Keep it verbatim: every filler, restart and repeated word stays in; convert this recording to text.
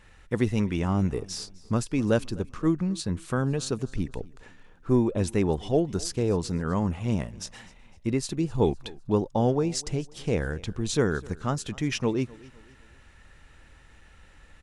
Everything beyond this must be left to the prudence and firmness of the people, who, as they will hold the scales in their own hands, it is to be hoped will always take care to preserve the constitutional equality